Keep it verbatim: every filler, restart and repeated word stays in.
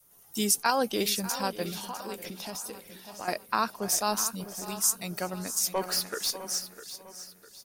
These allegations have been hotly contested by Akwesasne police and government spokespersons.